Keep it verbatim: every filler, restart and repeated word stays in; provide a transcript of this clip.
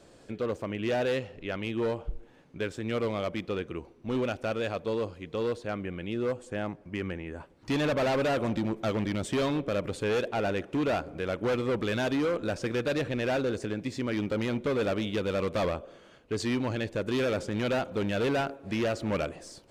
Todos los familiares y amigos del señor don Agapito de Cruz. Muy buenas tardes a todos y todos, sean bienvenidos, sean bienvenidas. Tiene la palabra a, continu a continuación, para proceder a la lectura del acuerdo plenario, la secretaria general del excelentísimo Ayuntamiento de la Villa de la Orotava. Recibimos en este atril a la señora doña Adela Díaz Morales.